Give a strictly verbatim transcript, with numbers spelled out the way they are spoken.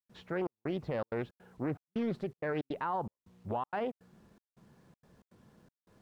string retailers refused to carry the album. Why?